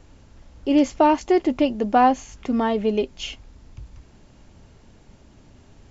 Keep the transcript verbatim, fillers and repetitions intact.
it is faster to take the bus to myVillage